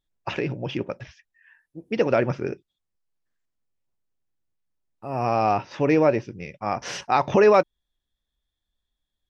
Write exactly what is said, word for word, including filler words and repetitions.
あれ面白かったです。見たことあります？ああー、それはですね、ああ、これは